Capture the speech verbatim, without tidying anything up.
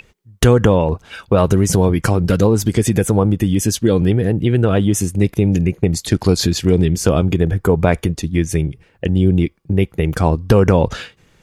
Dodol. Well, the reason why we call him Dodol is because he doesn't want me to use his real name, and even though I use his nickname, the nickname is too close to his real name, so I'm gonna go back into using a new ni- nickname called Dodol.